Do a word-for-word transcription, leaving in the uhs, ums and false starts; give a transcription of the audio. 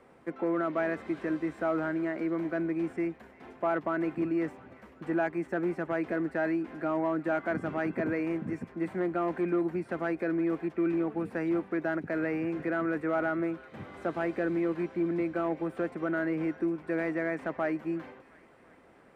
Corona virus के चलते सावधानियां एवं गंदगी से पार पाने के लिए जिला की सभी सफाई कर्मचारी गांव-गांव जाकर सफाई कर रहे हैं, जिस जिसमें गांव के लोग भी सफाई कर्मियों की टोलियों को सहयोग प्रदान कर रहे हैं। ग्राम लजवारा में सफाई कर्मियों की टीम ने गांव को स्वच्छ बनाने हेतु जगह जगह सफाई की।